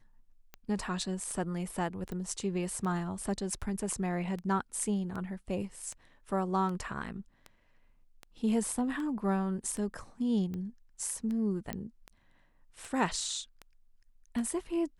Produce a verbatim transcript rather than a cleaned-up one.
Natasha suddenly said with a mischievous smile, such as Princess Mary had not seen on her face for a long time. He has somehow grown so clean, smooth, and fresh, as if he had